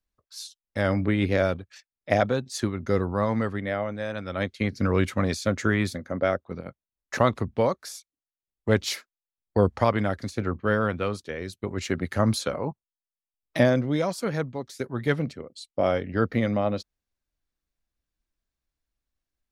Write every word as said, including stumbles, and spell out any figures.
And we had abbots who would go to Rome every now and then in the nineteenth and early twentieth centuries and come back with a trunk of books, which were probably not considered rare in those days, but which had become so. And we also had books that were given to us by European monasteries.